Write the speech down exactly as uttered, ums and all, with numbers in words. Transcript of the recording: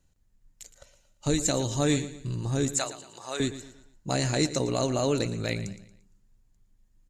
去就去，唔去就唔去，咪喺度扭扭擰擰。